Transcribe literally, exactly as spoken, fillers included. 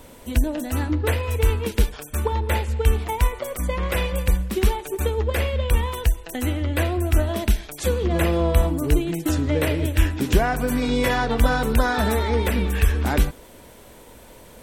You know that I'm ready. Why must we hesitate? You asked me to wait around a little longer, but too long will be too late. You're driving me out of my mind. I